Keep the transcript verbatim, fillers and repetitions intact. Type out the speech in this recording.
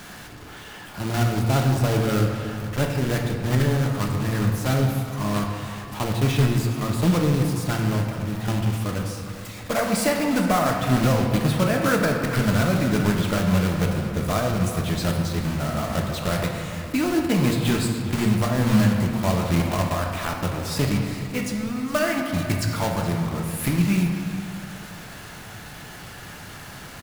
And that is, that is either directly elected mayor or the mayor itself or politicians, or somebody needs to stand up and be counted for this. But are we setting the bar too low? Because whatever about the criminality that we're describing, whatever about the, the violence that yourself and Stephen are, are describing, the other thing is just the environmental quality of our capital city. It's manky. It's covered in graffiti.